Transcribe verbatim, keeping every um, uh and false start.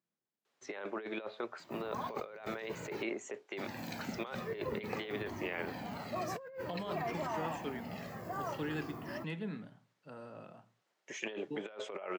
Yani bu regülasyon kısmını öğrenmeye hissettiğim kısma ekleyebilirsin yani. Ama çok güzel soruyum. O soruyu da bir düşünelim mi? Ee, düşünelim. Bu, güzel soru.